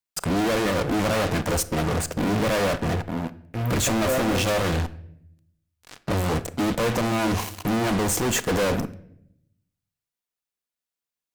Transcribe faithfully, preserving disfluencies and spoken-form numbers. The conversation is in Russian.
Невероятный, невероятный просто нагрузки, невероятный. Причем на фоне жары. Вот. И поэтому у меня был случай, когда